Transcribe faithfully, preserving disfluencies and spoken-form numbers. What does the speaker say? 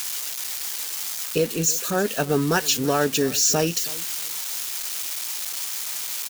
It is part of a much larger site.